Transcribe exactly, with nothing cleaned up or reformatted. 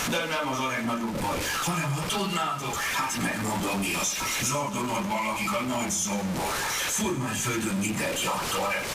De nem az a legnagyobb baj, hanem ha tudnátok, hát megmondom mi az. Zardonodban lakik a nagy zombor. Furmányföldön mindenki attól.